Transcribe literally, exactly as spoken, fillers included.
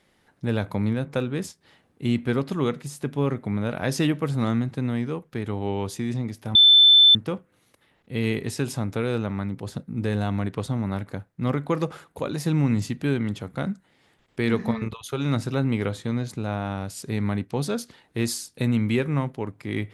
de la comida tal vez. Y pero otro lugar que sí te puedo recomendar, a ese yo personalmente no he ido, pero sí dicen que está muy bonito, eh, es el santuario de la mariposa, de la mariposa monarca. No recuerdo cuál es el municipio de Michoacán, pero Ujú. cuando suelen hacer las migraciones las eh, mariposas es en invierno porque